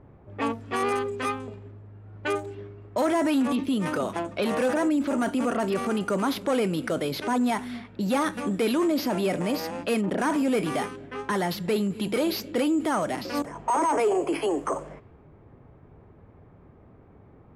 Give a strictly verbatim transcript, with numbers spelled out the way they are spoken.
Hora veinticinco, el programa informativo radiofónico más polémico de España, ya de lunes a viernes en Radio Lérida, a las veintitrés treinta horas. Hora veinticinco.